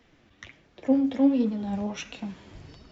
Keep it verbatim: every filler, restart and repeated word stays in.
трум трум единорожки